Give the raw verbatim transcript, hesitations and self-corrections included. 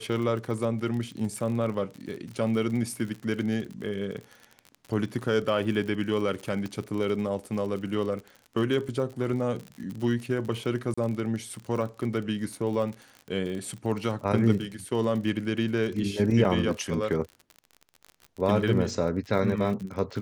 başarılar kazandırmış insanlar var. Canlarının istediklerini e, politikaya dahil edebiliyorlar, kendi çatılarının altına alabiliyorlar. Böyle yapacaklarına bu ülkeye başarı kazandırmış, spor hakkında bilgisi olan, e, sporcu hakkında Abi bilgisi olan birileriyle dilleri işbirliği yandı yapsalar. çünkü. Vardı Dilleri mi? mesela bir tane ben Hmm. hatır